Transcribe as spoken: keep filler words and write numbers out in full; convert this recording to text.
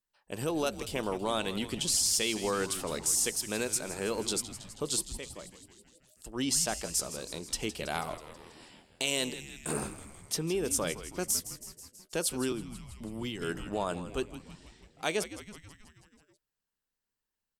And he'll let the camera run, and you can just say words for like six minutes, and he'll just he'll just pick like three seconds of it and take it out. And to me, that's like that's that's really weird. One, but I guess